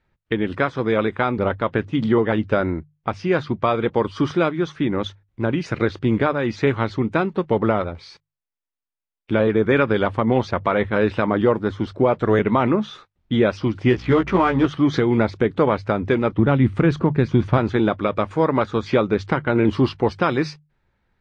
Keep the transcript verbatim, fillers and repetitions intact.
En el caso de Alejandra Capetillo Gaitán, así a su padre por sus labios finos, nariz respingada y cejas un tanto pobladas. La heredera de la famosa pareja es la mayor de sus cuatro hermanos, y a sus dieciocho años luce un aspecto bastante natural y fresco que sus fans en la plataforma social destacan en sus postales.